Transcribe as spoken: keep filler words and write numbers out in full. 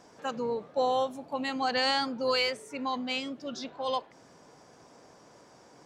do povo comemorando esse momento de colocar